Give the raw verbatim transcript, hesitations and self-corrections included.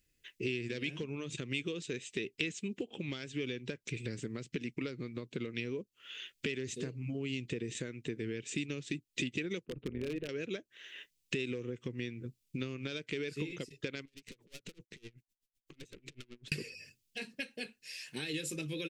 Eh, la vi con unos amigos, este, es un poco más violenta que las demás películas, no, no te lo niego, pero está sí. muy interesante de ver. Sí, no, sí, si tienes la oportunidad de ir a verla, te lo recomiendo. No, nada que ver sí, con Capitán sí. América cuatro, que honestamente no me gustó. Ah, yo eso tampoco